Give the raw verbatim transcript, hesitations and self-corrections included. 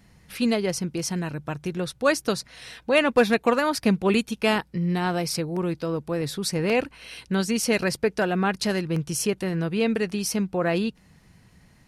Fina ya se empiezan a repartir los puestos. Bueno, pues recordemos que en política nada es seguro y todo puede suceder. Nos dice respecto a la marcha del veintisiete de noviembre, dicen por ahí